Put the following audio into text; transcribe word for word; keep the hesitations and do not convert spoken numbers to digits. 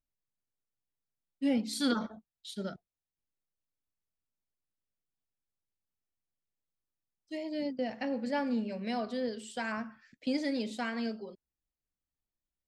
对，是的，是的，对对对。哎，我不知道你有没有就是刷，平时你刷那个国。